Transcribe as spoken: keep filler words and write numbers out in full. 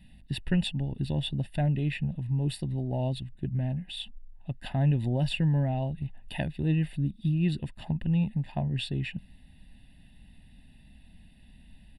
This principle is also the foundation of most of the laws of good manners, a kind of lesser morality calculated for the ease of company and conversation.